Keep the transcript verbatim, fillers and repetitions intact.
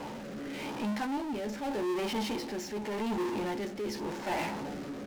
In coming years, how the relationship specifically with the United States will fare.